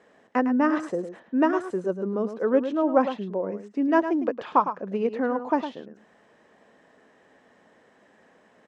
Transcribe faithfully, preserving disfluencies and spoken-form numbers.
And masses, masses of the most original Russian boys do nothing but talk of the eternal questions.